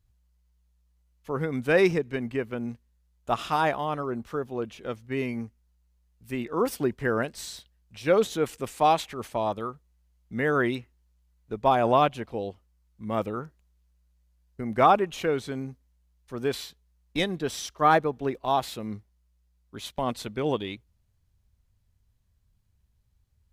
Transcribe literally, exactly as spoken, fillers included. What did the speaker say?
for whom they had been given the high honor and privilege of being the earthly parents, Joseph the foster father, Mary the biological mother, whom God had chosen for this indescribably awesome responsibility.